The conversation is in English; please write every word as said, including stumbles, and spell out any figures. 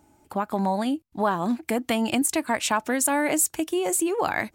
Guacamole? Well, good thing Instacart shoppers are as picky as you are.